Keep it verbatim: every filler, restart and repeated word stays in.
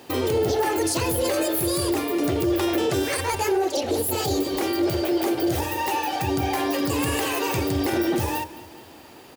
Не могут счастливы все, а потому терпи стоит.